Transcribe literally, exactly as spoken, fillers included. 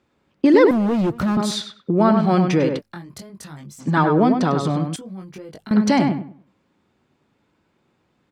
eleven wey you count one hundred ten times na one thousand two hundred ten.